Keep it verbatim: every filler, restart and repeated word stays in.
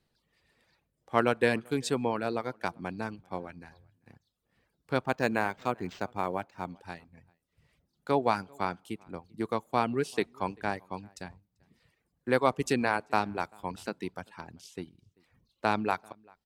พอเราเดินครึ่งชั่วโมงแล้วเราก็กลับมานั่งภาวนาเพื่อพัฒนาเข้าถึงสภาวะธรรมภายในก็วางความคิดลงอยู่กับความรู้สึกของกายของใจเรียกว่าพิจารณาตามหลักของสติปัฏฐานสี่ตามหลัก